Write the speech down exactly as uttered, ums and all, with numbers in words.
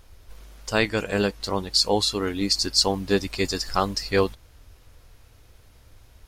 Tiger Electronics also released its own dedicated handheld